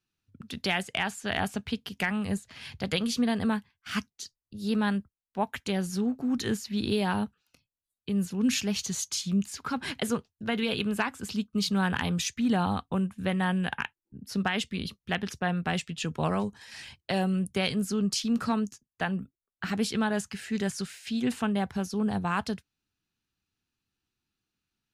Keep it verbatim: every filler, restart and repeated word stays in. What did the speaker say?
der als erster, erster Pick gegangen ist, da denke ich mir dann immer, hat jemand Bock, der so gut ist wie er, in so ein schlechtes Team zu kommen? Also, weil du ja eben sagst, es liegt nicht nur an einem Spieler und wenn dann zum Beispiel, ich bleibe jetzt beim Beispiel Joe Burrow, ähm, der in so ein Team kommt, dann habe ich immer das Gefühl, dass so viel von der Person erwartet